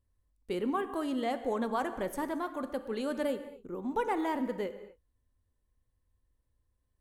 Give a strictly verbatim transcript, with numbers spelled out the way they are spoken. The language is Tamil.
பெருமாள் கோயில்ல போன வாரம் பிரசாதமா கொடுத்த புளியோதரை ரொம்ப நல்லா இருந்தது.